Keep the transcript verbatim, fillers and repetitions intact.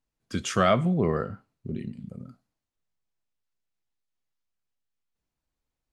To travel, or what do you mean by that?